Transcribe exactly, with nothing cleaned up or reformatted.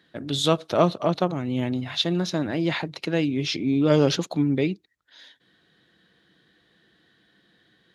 بالضبط آه، آه طبعًا، يعني عشان مثلًا أي حد كده يش يشوفكم من بعيد